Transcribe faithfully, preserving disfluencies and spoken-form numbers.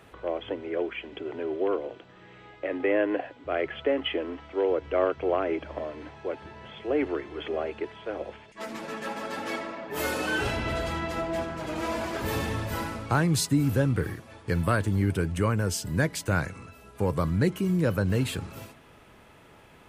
crossing the ocean to the New World. And then, by extension, throw a dark light on what slavery was like itself. I'm Steve Ember, inviting you to join us next time for The Making of a Nation.